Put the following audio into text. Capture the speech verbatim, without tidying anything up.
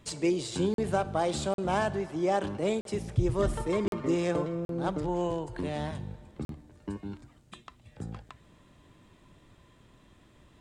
Os beijinhos apaixonados e ardentes que você me deu na boca.